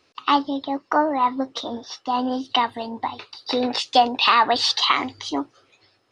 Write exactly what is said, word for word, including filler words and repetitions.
As a local level, Kingston is governed by the Kingston Parish Council.